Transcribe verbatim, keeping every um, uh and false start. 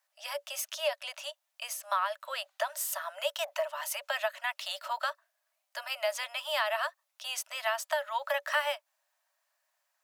यह किसकी अक्ल थी? इस माल को एकदम सामने के दरवाजे पर रखना ठीक होगा। तुम्हें नजर नहीं आ रहा कि इसने रास्ता रोक रखा है?